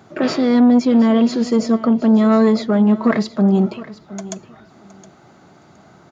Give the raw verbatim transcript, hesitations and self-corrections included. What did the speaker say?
Procede a mencionar el suceso acompañado de su año correspondiente.